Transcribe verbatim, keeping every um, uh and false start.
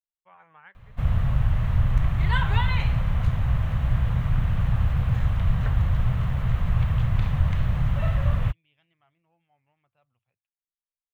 طبعا معاك بيغني مع مين وهم عمرهم ما تقابلوا في حته.